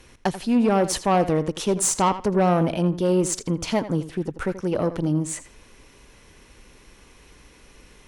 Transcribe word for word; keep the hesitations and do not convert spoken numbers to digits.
A few yards farther, the kid stopped the roan and gazed intently through the prickly openings.